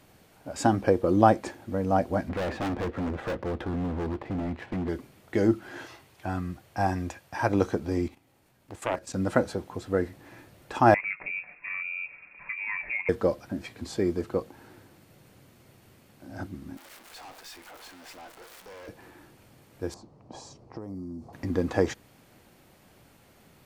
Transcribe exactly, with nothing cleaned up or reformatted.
sandpaper, light, very light, wet and dry sandpaper into the fretboard to remove all the teenage finger goo, um, and had a look at the, the frets. And the frets, of course, are very tired. They've got, I don't know if you can see, they've got, um, it's hard to see perhaps in this light, but there's string indentation.